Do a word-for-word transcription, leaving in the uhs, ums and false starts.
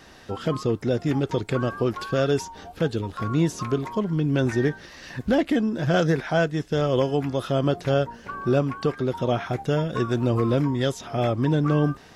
وخمسة وثلاثين متر كما قلت فارس فجر الخميس بالقرب من منزله. لكن هذه الحادثة رغم ضخامتها لم تقلق راحته، إذ أنه لم يصحى من النوم